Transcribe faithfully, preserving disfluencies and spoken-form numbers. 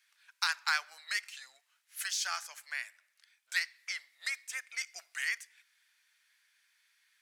and I will make you fishers of men. They immediately obeyed